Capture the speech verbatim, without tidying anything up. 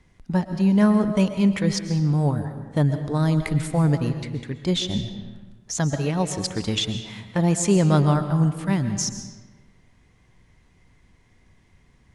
But do you know, they interest me more than the blind conformity to tradition, somebody else's tradition, that I see among our own friends.